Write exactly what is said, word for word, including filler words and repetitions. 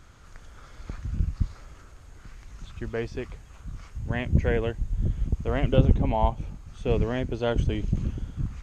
Just your basic ramp trailer. The ramp doesn't come off, so the ramp is actually